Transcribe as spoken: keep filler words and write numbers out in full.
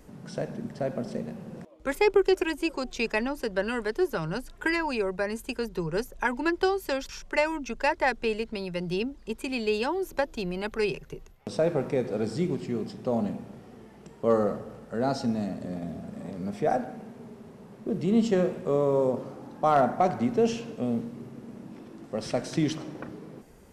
kësaj parcele. Për sa i përket rrezikut që i kanoset banorëve të zonës, kreu i urbanistikës Durrës argumenton se është shprehur gjykata e apelit me një vendim i cili lejon zbatimin e projektit. Për sa i përket rrezikut që ju citoni për rastin e, e me fjalë, ju dini që uh, para pak ditësh, uh, përsaktësisht